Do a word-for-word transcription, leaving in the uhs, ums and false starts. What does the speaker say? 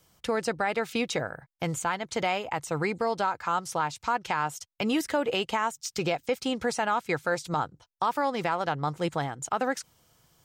towards a brighter future, and sign up today at Cerebral.com slash podcast and use code ACAST to get fifteen percent off your first month. Offer only valid on monthly plans. Other ex-